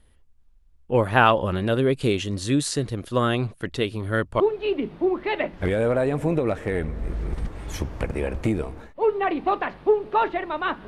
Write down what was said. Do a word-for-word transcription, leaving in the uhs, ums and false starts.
Or how, on another occasion, Zeus sent him flying for taking her apart. La vida de Brian fue un doblaje súper divertido. ¡Un narizotas! ¡Un coser, mamá!